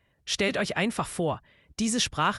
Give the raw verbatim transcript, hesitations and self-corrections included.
Stellt euch einfach vor, diese Sprache